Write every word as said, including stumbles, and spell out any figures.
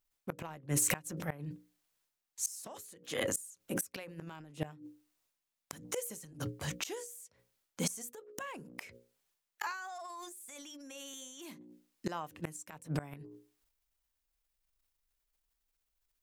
replied Miss Scatterbrain. Sausages, exclaimed the manager. But this isn't the butcher's. This is the bank. Oh, silly me, laughed Miss Scatterbrain.